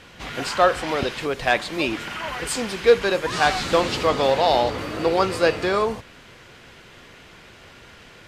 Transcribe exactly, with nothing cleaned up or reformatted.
and start from where the two attacks meet, it seems a good bit of attacks don't struggle at all, and the ones that do